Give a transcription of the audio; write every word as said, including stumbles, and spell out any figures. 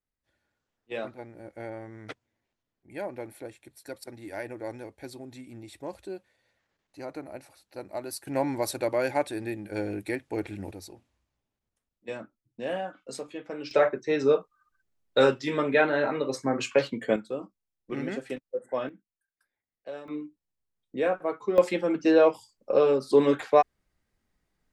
Und Ja. dann, äh, ähm, ja, und dann vielleicht gibt's, gab's dann die eine oder andere Person, die ihn nicht mochte. Die hat dann einfach dann alles genommen, was er dabei hatte in den äh, Geldbeuteln oder so. Ja. Ja, ja, ist auf jeden Fall eine starke These, äh, die man gerne ein anderes Mal besprechen könnte. Würde mich Mhm. auf jeden Fall freuen. Ähm, ja, war cool auf jeden Fall mit dir auch äh, so eine Qual